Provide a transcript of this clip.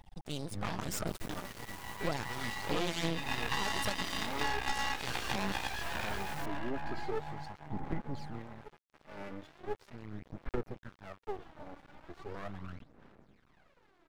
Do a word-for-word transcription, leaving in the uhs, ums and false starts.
things by myself now. Well, and I have to take the water surface is completely smooth, and it's the perfect example of the surrounding